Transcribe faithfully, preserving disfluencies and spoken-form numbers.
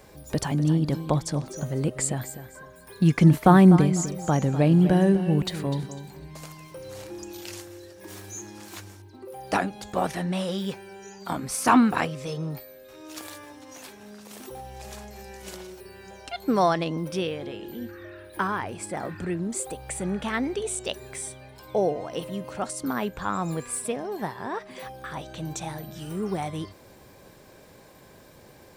but I need a bottle of elixir. You can find this by the Rainbow Waterfall. Don't bother me. I'm sunbathing. Good morning, dearie. I sell broomsticks and candy sticks. Or if you cross my palm with silver, I can tell you where the